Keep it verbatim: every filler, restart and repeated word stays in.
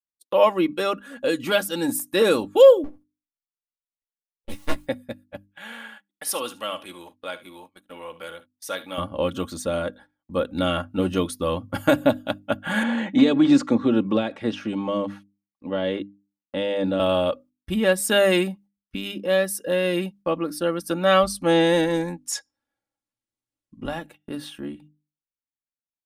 Story, build, address, and instill. Woo! It's always brown people, black people making the world better. It's like, nah, all jokes aside. But nah, no jokes though. Yeah, we just concluded Black History Month, right? And uh P S A, P S A, public service announcement. Black History